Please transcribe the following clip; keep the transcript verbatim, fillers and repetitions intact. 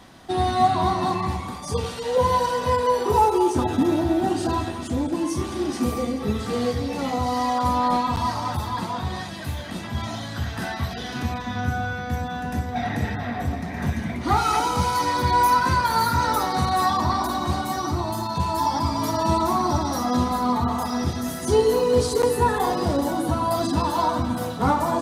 是在